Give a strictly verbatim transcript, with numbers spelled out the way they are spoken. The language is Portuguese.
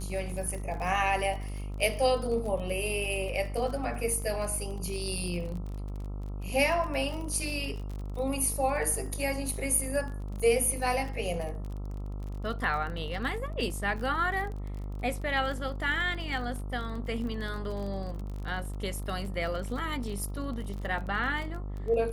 de onde você trabalha. É todo um rolê, é toda uma questão assim de realmente um esforço que a gente precisa ver se vale a pena. Total, amiga, mas é isso. Agora é esperar elas voltarem, elas estão terminando as questões delas lá, de estudo, de trabalho.